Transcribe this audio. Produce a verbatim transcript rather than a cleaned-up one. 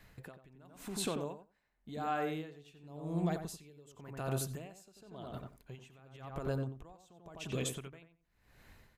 backup não funcionou. E aí a gente não vai conseguir ler os comentários dessa semana. A gente vai adiar para ler no próximo parte dois, tudo bem?